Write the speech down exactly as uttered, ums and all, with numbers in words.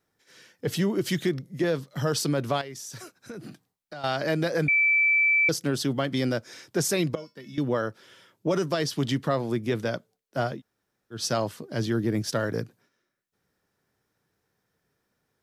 If you if you could give her some advice, uh, and and listeners who might be in the, the same boat that you were, what advice would you probably give that uh, yourself as you're getting started?